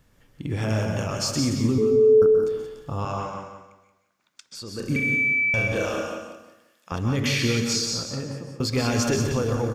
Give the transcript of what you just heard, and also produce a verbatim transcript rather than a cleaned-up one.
You had uh, Steve Lukather. Uh, so that you had uh, uh, Nick Schutz. Uh, those guys didn't play their whole